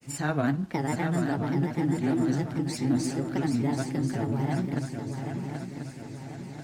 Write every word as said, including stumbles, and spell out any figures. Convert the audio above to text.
Pensaven que d'ara endavant no tindria més aproximació que les llars que encreuaren.